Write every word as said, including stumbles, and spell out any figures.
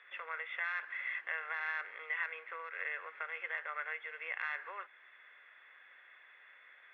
شمال شهر و همینطور استانهایی که در دامنهای جنوبی البرز